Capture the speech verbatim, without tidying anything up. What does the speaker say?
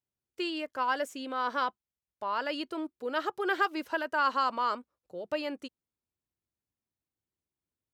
वित्तीयकालसीमाः पालयितुं पुनः पुनः विफलताः मां कोपयन्ति।